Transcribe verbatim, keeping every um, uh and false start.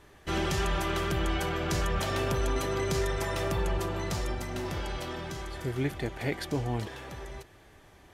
So we've left our packs behind.